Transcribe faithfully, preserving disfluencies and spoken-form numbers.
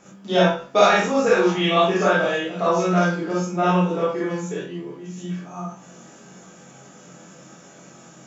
ya but I suppose that would be multiplied by a thousand times because none of the documents that you will receive are